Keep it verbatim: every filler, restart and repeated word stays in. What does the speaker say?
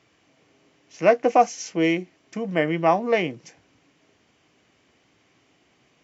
select the fastest way to Marymount Lane